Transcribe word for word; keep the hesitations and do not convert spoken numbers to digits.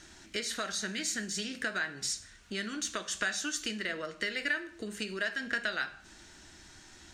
És força més senzill que abans i en uns pocs passos tindreu el Telegram configurat en català.